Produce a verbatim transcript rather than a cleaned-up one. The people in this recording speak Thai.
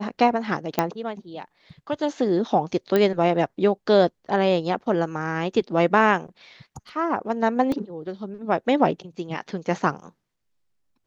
แก้ปัญหาในการที่บางทีอ่ะก็จะซื้อของติดตู้เย็นไว้แบบโยเกิร์ตอะไรอย่างเงี้ยผลไม้ติดไว้บ้างถ้าวันนั้นมันหิวจนทนไม่ไหวไม่ไหวจริงๆอ่ะถึงจะสั่ง